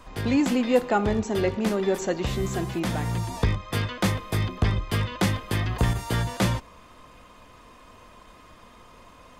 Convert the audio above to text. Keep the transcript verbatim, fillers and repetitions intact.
Please leave your comments and let me know your suggestions and feedback.